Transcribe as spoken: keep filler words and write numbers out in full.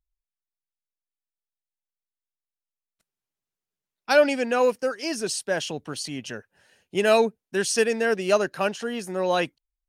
I don't even know if there is a special procedure. You know, they're sitting there, the other countries, and they're like,